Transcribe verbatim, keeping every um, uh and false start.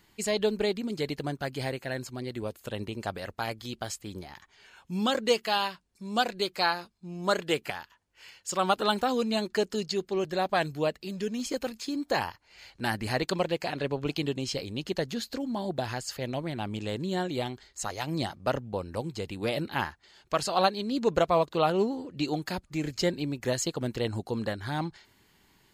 Saya Don Brady menjadi teman pagi hari kalian semuanya di What's Trending K B R Pagi pastinya. Merdeka, merdeka, merdeka. Selamat ulang tahun yang ke tujuh puluh delapan buat Indonesia tercinta. Nah, di hari kemerdekaan Republik Indonesia ini kita justru mau bahas fenomena milenial yang sayangnya berbondong jadi W N A. Persoalan ini beberapa waktu lalu diungkap Dirjen Imigrasi Kementerian Hukum dan H A M